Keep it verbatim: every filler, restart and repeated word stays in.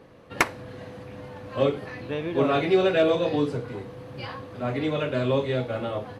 और वो रागिनी वाला डायलॉग आप बोल सकती है, रागिनी वाला डायलॉग या गाना आप